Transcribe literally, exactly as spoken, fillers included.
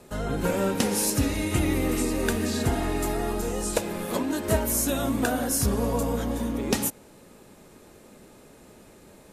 Love is still from the depths of my soul.